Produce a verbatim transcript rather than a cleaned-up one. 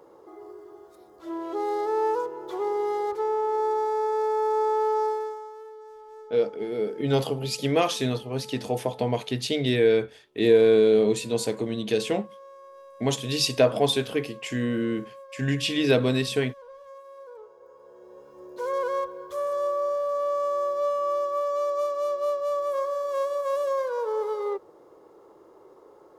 Euh, euh, une entreprise qui marche, c'est une entreprise qui est trop forte en marketing et, euh, et euh, aussi dans sa communication. Moi, je te dis, si tu apprends ce truc et que tu, tu l'utilises à bon escient, et-